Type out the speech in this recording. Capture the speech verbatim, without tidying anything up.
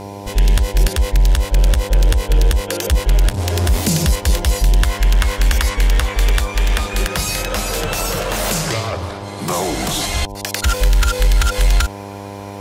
God knows.